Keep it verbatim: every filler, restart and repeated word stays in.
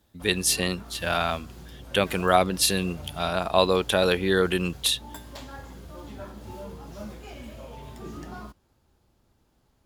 Vincent, um, Duncan Robinson. Uh, although Tyler Hero didn't